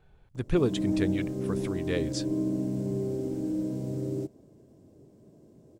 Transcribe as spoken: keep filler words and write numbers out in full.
The pillage continued for three days.